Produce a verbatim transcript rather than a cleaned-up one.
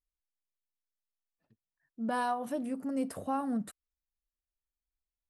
Bah, en fait, vu qu'on est trois, on